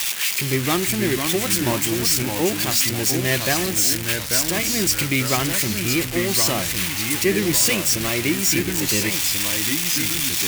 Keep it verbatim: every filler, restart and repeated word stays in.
can be run from the reports modules in all customers and their balance. Statements can be run from here also. Debit receipts are made easy with the debit.